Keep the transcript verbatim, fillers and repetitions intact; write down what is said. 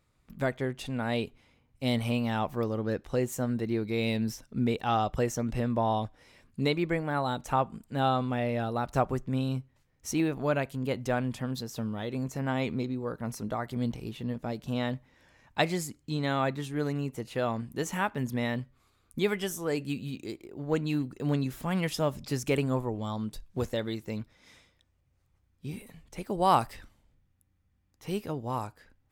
Vector tonight and hang out for a little bit, play some video games, uh, play some pinball, maybe bring my laptop, uh, my uh, laptop with me, see what I can get done in terms of some writing tonight, maybe work on some documentation if I can. I just, you know, I just really need to chill. This happens, man. You ever just like, you, you when you when you find yourself just getting overwhelmed with everything, you take a walk. Take a walk.